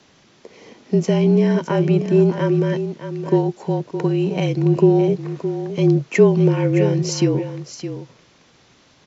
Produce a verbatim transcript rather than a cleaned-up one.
Zainal Abidin Ahmad, Goh Koh Pui and Goh and Jo Marion Seow.